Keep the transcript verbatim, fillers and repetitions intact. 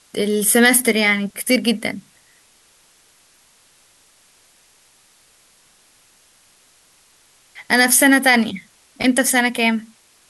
السمستر يعني كتير جدا. انا في سنة تانية. انت في سنة كام؟